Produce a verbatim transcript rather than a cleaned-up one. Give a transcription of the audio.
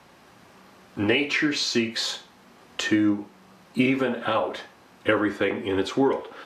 Nature seeks to even out everything in its world.